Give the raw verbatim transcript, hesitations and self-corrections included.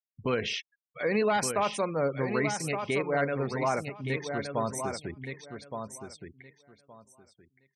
Bush. Any last Bush. thoughts on the, the racing at Gateway? I know there's a lot of mixed response this week. Mixed response this week. Mixed response this week.